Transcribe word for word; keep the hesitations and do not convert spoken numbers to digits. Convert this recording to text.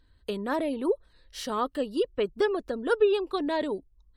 ఎన్ఆర్ఐలు షాకయ్యి పెద్ద మొత్తంలో బియ్యం కొన్నారు.